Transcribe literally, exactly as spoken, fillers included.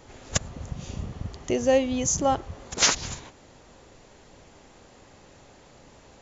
ты зависла